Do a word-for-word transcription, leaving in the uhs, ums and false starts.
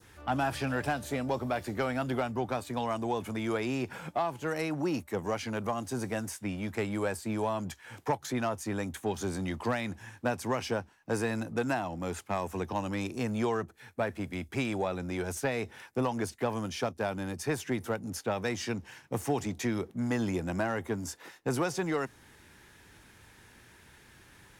I'm Afshin Rattansi and welcome back to Going Underground, broadcasting all around the world from the U A E. After a week of Russian advances against the U K U S E U armed proxy Nazi-linked forces in Ukraine, that's Russia, as in the now most powerful economy in Europe by P P P, while in the U S A, the longest government shutdown in its history threatened starvation of forty-two million Americans. As Western Europe